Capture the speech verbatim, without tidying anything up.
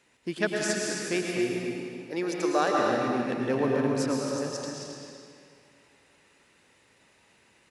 He kept his secret faithfully, and he was delighted when he knew that no one but himself possessed it.